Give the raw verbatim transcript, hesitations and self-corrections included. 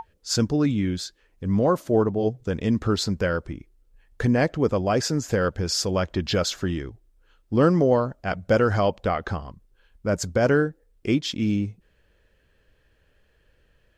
simple to use, and more affordable than in-person therapy. Connect with a licensed therapist selected just for you. Learn more at better help dot com. That's better, H E